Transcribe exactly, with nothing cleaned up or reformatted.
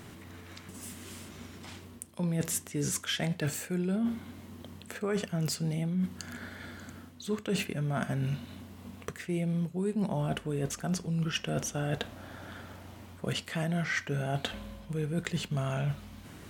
Um jetzt dieses Geschenk der Fülle für euch anzunehmen, sucht euch wie immer einen bequemen, ruhigen Ort, wo ihr jetzt ganz ungestört seid, wo euch keiner stört, wo ihr wirklich mal